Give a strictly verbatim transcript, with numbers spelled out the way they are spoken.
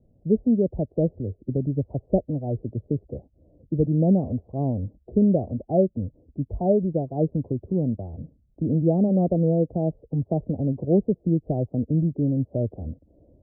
Wissen wir tatsächlich über diese facettenreiche Geschichte, über die Männer und Frauen, Kinder und Alten, die Teil dieser reichen Kulturen waren? Die Indianer Nordamerikas umfassen eine große Vielzahl von indigenen Völkern.